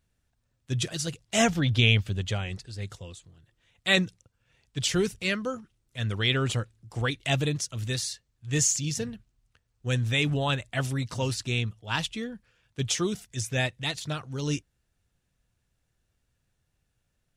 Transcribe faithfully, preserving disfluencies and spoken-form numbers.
The It's like every game for the Giants is a close one. And the truth, Amber, and the Raiders are great evidence of this this season, when they won every close game last year, the truth is that that's not really